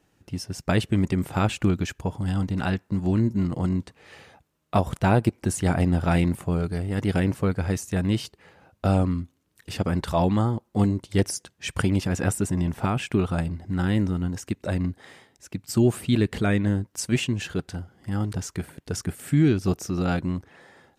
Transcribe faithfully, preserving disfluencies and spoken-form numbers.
dieses Beispiel mit dem Fahrstuhl gesprochen, ja, und den alten Wunden, und auch da gibt es ja eine Reihenfolge. Ja, die Reihenfolge heißt ja nicht, ähm, ich habe ein Trauma und jetzt springe ich als erstes in den Fahrstuhl rein. Nein, sondern es gibt einen, es gibt so viele kleine Zwischenschritte, ja, und das, das Gefühl sozusagen